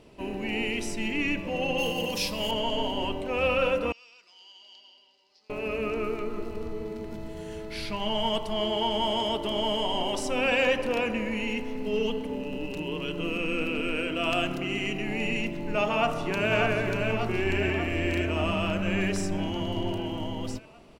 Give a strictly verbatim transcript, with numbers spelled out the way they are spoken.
Oui, si beau chant que de l'ange, chantant dans cette nuit autour de la minuit, la fièvre et la naissance.